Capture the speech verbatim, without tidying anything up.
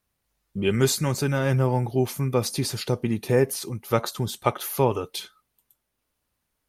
Wir müssen uns in Erinnerung rufen, was dieser Stabilitäts- und Wachstumspakt fordert.